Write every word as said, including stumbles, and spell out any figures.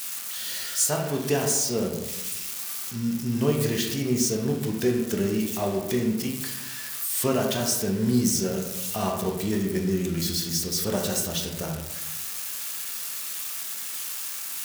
S-ar putea să noi creștinii să nu putem trăi autentic fără această miză a apropierii venirii lui Iisus Hristos, fără această așteptare.